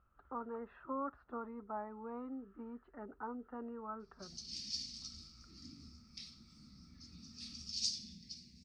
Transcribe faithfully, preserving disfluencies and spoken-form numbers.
On a short story by Wayne Beach and Anthony Walton.